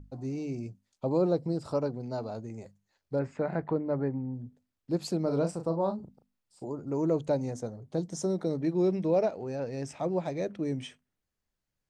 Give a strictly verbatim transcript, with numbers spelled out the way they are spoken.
دي هبقول لك مين اتخرج منها بعدين يعني. بس احنا كنا بن لبس المدرسة طبعا، في أول- الأولى وتانية ثانوي. تالتة ثانوي كانوا بيجوا يمضوا ورق ويسحبوا حاجات ويمشوا.